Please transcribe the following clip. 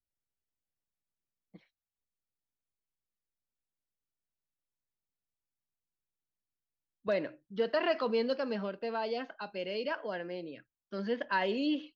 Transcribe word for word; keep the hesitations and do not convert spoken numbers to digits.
Bueno, yo te recomiendo que mejor te vayas a Pereira o Armenia. Entonces ahí